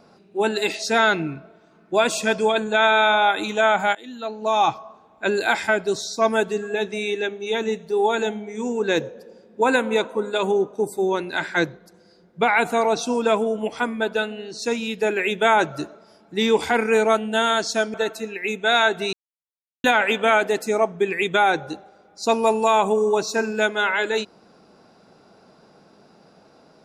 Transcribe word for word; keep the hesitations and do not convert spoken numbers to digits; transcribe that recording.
والإحسان، وأشهد أن لا إله إلا الله الأحد الصمد الذي لم يلد ولم يولد ولم يكن له كفوا أحد. بعث رسوله محمدًا سيد العباد ليحرر الناس من عبادة العباد إلى عبادة رب العباد، صلى الله وسلم عليه